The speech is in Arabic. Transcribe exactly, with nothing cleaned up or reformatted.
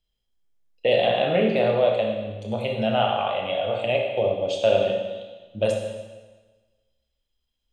آه، امريكا هو كان طموحي ان انا يعني اروح هناك و- واشتغل يعني. بس